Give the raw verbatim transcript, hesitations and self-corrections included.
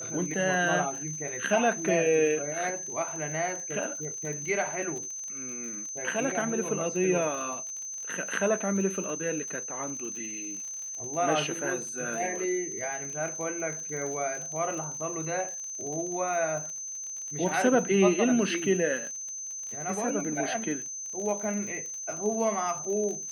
وانت خليك والله العظيم كانت خالك احلى ذكريات واحلى ناس، كانت خ- كانت جيره حلوه، مم. كانت خالك جيره عامل ايه حلوه في وناس حلوه. القضية خ- خالك عامل ايه في القضية اللي كانت عنده دي؟ والله ماشية العظيم فيها بص ازاي ولا؟ خالي يعني مش عارف اقول لك، هو الحوار اللي حصل له ده وهو مش هو عارف بسبب ايه؟ ايه يتخطى نفسيا. المشكلة؟ يعني انا ايه بقول لك سبب بقى، المشكلة؟ هو كان هو مع اخوه